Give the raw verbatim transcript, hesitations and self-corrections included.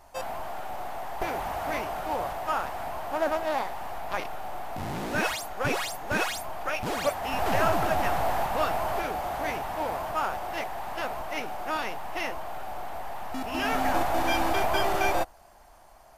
two, three, four, five. Hold on, hold on. Right. Left, right, left, right. Put these down for the count. One, two, three, four, five, six, seven, eight, nine, ten. Knockout.